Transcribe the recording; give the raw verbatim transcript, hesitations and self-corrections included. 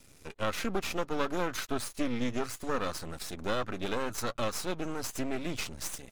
ошибочно полагают, что стиль лидерства раз и навсегда определяется особенностями личности,